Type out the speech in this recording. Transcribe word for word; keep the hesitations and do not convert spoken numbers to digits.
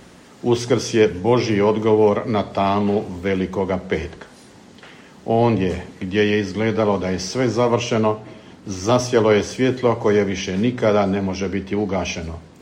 Uskrs je Božji odgovor na tamu Velikoga petka. On je, gdje je izgledalo da je sve završeno, zasjelo je svjetlo koje više nikada ne može biti ugašeno.